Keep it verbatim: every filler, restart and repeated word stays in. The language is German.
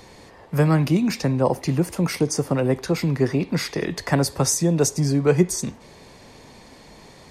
Wenn man Gegenstände auf die Lüftungsschlitze von elektrischen Geräten stellt, kann es passieren, dass diese überhitzen.